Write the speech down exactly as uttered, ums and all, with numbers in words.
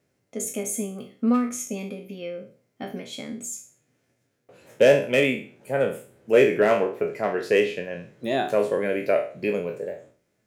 discussing more expanded view of missions. Ben, maybe kind of lay the groundwork for the conversation and yeah. tell us what we're going to be talk- dealing with today.